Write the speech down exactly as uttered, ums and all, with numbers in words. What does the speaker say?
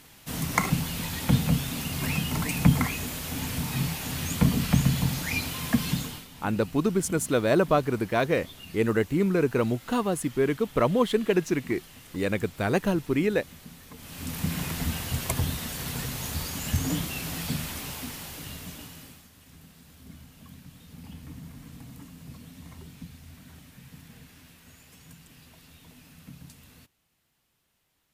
அந்த புது பிசினஸ்ல வேலை பார்க்கறதுக்காக என்னோட டீம்ல இருக்கிற முக்காவாசி பேருக்கு ப்ரமோஷன் கிடைச்சிருக்கு. எனக்கு தலைகால் புரியல.